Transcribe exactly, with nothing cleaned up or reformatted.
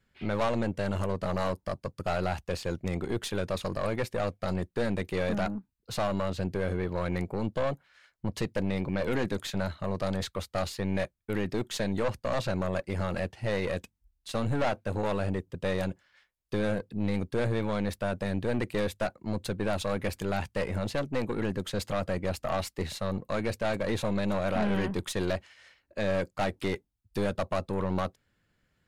Me valmentajana halutaan auttaa, totta kai lähteä sieltä niin kuin yksilötasolta oikeasti auttaa niitä työntekijöitä mm. saamaan sen työhyvinvoinnin kuntoon, mutta sitten niin kuin me yrityksenä halutaan iskostaa sinne yrityksen johtoasemalle ihan, että hei, että se on hyvä, että huolehditte teidän työ, niin kuin työhyvinvoinnista ja teidän työntekijöistä, mutta se pitäisi oikeasti lähteä ihan sieltä niin kuin yrityksen strategiasta asti. Se on oikeasti aika iso menoerä mm. yrityksille, kaikki työtapaturmat,